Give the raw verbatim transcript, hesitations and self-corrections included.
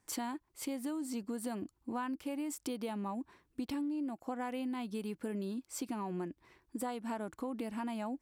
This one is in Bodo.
सा सेजौ जिगुजों वानखेड़े स्टेडियामआव बिथांनि नखरारि नायगिरिफोरनि सिगाङावमोन, जाय भारतखौ देरहानायाव